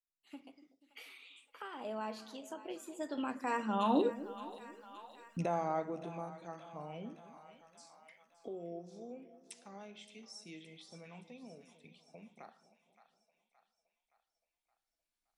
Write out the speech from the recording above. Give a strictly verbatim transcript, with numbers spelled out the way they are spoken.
Ah, eu acho que só precisa do macarrão. Da água do macarrão, ovo. Ah, esqueci, a gente também não tem ovo, tem que comprar.